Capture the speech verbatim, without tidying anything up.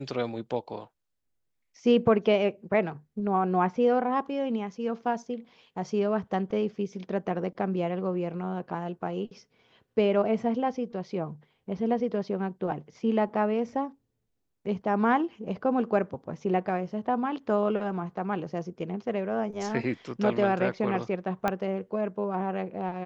dentro de muy poco. Sí, porque, bueno, no, no ha sido rápido y ni ha sido fácil, ha sido bastante difícil tratar de cambiar el gobierno de acá del país, pero esa es la situación, esa es la situación actual. Si la cabeza está mal, es como el cuerpo, pues si la cabeza está mal, todo lo demás está mal. O sea, si tienes el cerebro dañado, Sí, no te va a totalmente de reaccionar acuerdo. ciertas partes del cuerpo, vas a, re- a